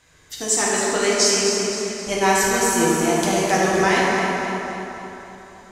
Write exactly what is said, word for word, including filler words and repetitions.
Financiamento coletivo renasce possível, né? Que arrecadou mais